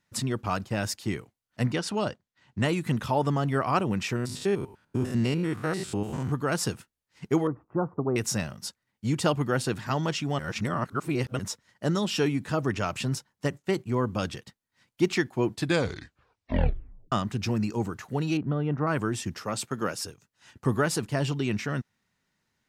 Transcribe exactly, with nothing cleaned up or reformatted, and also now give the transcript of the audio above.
It's in your podcast queue. And guess what? Now you can call them on your auto insurance too with the Name Your Price tool from Progressive. It works just the way it sounds. You tell Progressive how much you want to your insurance, and they'll show you coverage options that fit your budget. Get your quote today. Um, to join the over twenty-eight million drivers who trust Progressive. Progressive Casualty Insurance.